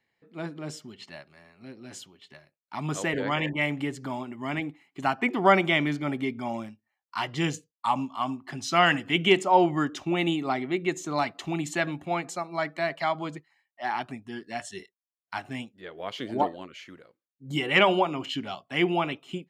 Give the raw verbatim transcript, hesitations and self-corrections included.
Let, let's switch that, man. Let, let's switch that. I'm going to okay, say the running okay. game gets going. The running, because I think the running game is going to get going. I just, I'm I'm concerned if it gets over twenty, like if it gets to like twenty-seven points, something like that, Cowboys, I think that's it. I think. Yeah, Washington wa- don't want a shootout. Yeah, they don't want no shootout. They want to keep,